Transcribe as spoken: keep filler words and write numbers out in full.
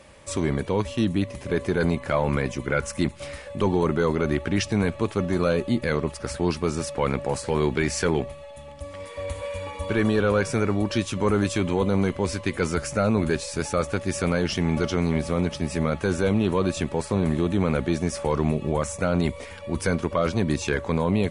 su u Metohiji biti tretirani kao međugradski. Dogovor Beograda i Prištine potvrdila je i Europska služba za spoljne poslove u Briselu. Premijer Aleksandar Vučić boravit će u dvodnevnoj posjeti Kazahstanu, gde će se sastati sa najvišim državnim zvaničnicima te zemlje i vodećim poslovnim ljudima na biznis forumu u Astani. U centru pažnje biće ekonomije,